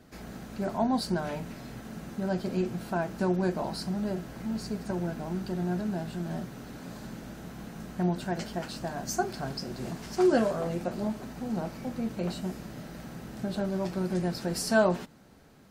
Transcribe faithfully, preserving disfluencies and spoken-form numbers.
You're almost nine. You're like an eight and five. They'll wiggle. So I'm going to let me see if they'll wiggle. Let me get another measurement. And we'll try to catch that. Sometimes they do. It's a little early, but we'll, we'll look. We'll be patient. There's our little booger this way. So